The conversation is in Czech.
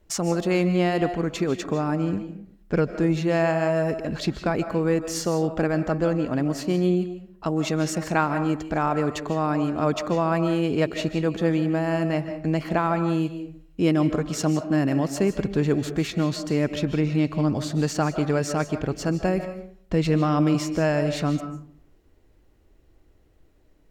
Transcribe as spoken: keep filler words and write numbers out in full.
Samozřejmě doporučuji očkování, protože chřipka i covid jsou preventabilní onemocnění a můžeme se chránit právě očkováním. A očkování, jak všichni dobře víme, ne, nechrání jenom proti samotné nemoci, protože úspěšnost je přibližně kolem osmdesát až devadesát procent, takže máme jisté šance